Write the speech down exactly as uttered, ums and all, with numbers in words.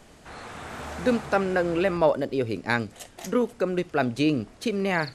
đâm tâm nâng lên mộ nền yêu hình ăn ru cầm đi làm gì chim nè